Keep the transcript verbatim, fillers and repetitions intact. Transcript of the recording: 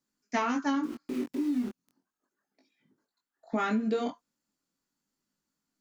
stata quando